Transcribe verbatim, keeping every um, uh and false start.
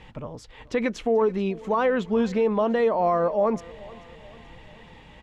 Tickets for the Flyers Blues game Monday are on